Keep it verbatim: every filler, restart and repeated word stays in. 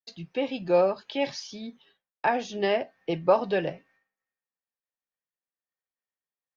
du Périgord, Quercy, Agenais et Bordelais.